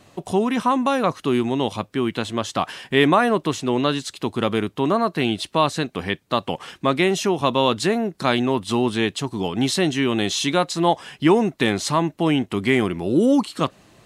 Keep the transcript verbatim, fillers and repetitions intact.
小売販売額というものを発表いたしました。えー、前の年の同じ月と比べると ななてんいちパーセント 減ったと、まあ、減少幅は前回の増税直後にせんじゅうよねんしがつの よんてんさんポイント減よりも大きかった